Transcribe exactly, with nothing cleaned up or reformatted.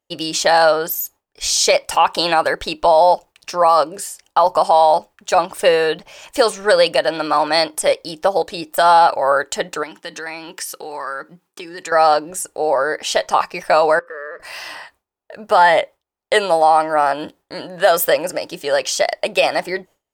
T V shows, shit-talking other people, drugs, alcohol, junk food. It feels really good in the moment to eat the whole pizza or to drink the drinks or do the drugs or shit-talk your coworker. But in the long run, those things make you feel like shit. Again, if you're